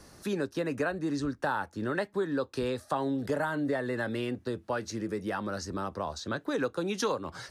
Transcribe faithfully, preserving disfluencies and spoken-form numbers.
Finn ottiene grandi risultati, non è quello che fa un grande allenamento e poi ci rivediamo la settimana prossima, è quello che ogni giorno